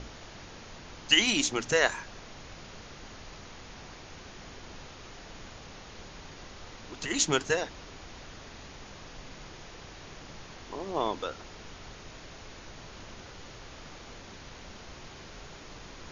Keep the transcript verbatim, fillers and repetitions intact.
تعيش مرتاح وتعيش مرتاح. اه بقى.